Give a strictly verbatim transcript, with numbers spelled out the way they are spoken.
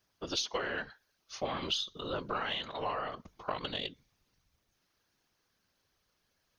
of the square forms the Brian Lara Promenade.